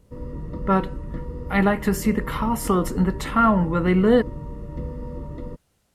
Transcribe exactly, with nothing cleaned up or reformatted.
But I like to see the castles in the town where they live.